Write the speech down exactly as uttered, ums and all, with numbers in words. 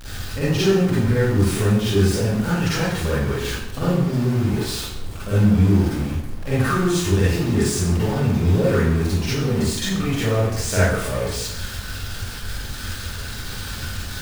And German compared with French is an unattractive language, unmelodious, unwieldy, and cursed with a hideous and blinding lettering that in German is too patriotic to sacrifice.